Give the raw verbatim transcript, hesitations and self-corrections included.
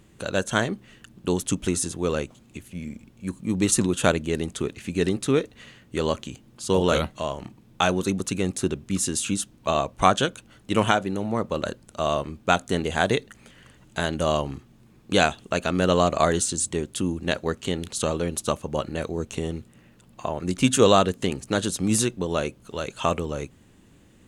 at that time, those two places were like, if you, you, you basically would try to get into it. If you get into it, you're lucky. So okay. like um, I was able to get into the Beats of the Streets uh, project. They don't have it no more, but like um, back then they had it. And um, yeah, like I met a lot of artists there too, networking. So I learned stuff about networking. Um, they teach you a lot of things, not just music, but like like how to like